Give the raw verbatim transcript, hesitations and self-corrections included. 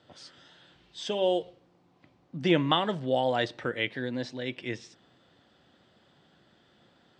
So the amount of walleyes per acre in this lake is